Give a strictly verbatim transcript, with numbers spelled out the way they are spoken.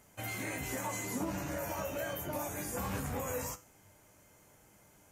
Can't count, look at my left pocket, something's what it's